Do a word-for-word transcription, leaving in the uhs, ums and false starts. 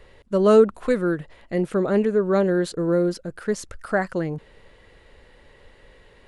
The load quivered, and from under the runners arose a crisp crackling.